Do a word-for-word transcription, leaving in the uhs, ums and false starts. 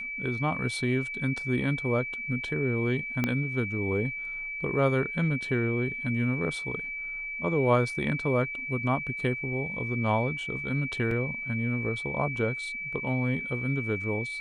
is not received into the intellect materially and individually, but rather immaterially and universally. Otherwise, the intellect would not be capable of the knowledge of immaterial and universal objects, but only of individuals